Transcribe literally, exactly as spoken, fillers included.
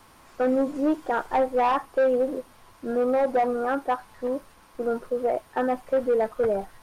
On eût dit qu'un hasard terrible menait Damiens partout où l'on pouvait amasser de la colère.